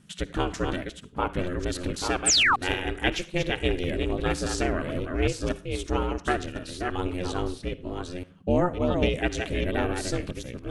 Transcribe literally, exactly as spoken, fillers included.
To contradict popular misconceptions, an educated Indian will necessarily raise a strong prejudice among his own people, or will be educated out of sympathy